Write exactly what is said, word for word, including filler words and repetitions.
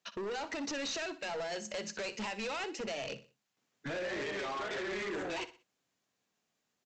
Welcome to the show, fellas. It's great to have you on today. Hey, hey,